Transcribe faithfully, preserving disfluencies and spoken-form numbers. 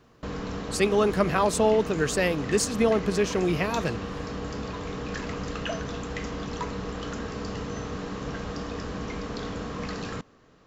single income households that are saying this is the only position we have, and